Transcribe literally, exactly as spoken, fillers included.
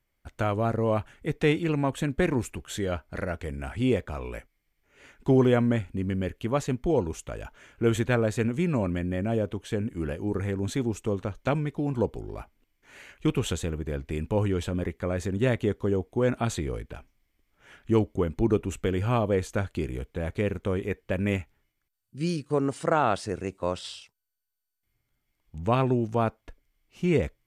Kannattaa varoa, ettei ilmauksen perustuksia rakenna hiekalle. Kuulijamme, nimimerkki Vasen puolustaja, löysi tällaisen vinoon menneen ajatuksen Yle Urheilun sivustolta tammikuun lopulla. Jutussa selviteltiin pohjoisamerikkalaisen jääkiekkojoukkueen asioita. Joukkueen pudotuspelihaaveista kirjoittaja kertoi, että ne viikon fraasirikos valuvat hiekkaan.